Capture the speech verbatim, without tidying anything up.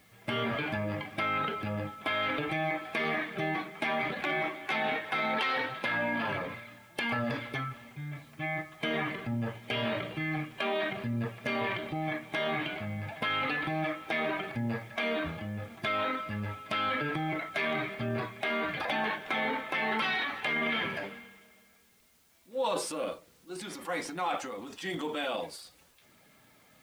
What's up? Let's do some Frank Sinatra with Jingle Bells.